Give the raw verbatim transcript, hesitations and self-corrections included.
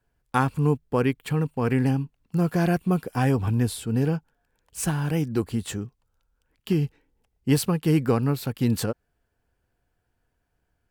आफ्नो परीक्षण परिणाम नकारात्मक आयो भन्ने सुनेर साह्रै दुःखी छु। के यसमा केही गर्न सकिन्छ?